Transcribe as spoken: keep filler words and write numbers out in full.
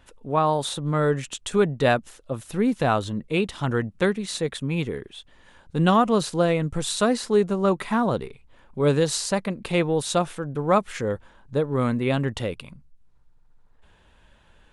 while submerged to a depth of three thousand eight hundred thirty-six meters. The Nautilus lay in precisely the locality where this second cable suffered the rupture that ruined the undertaking.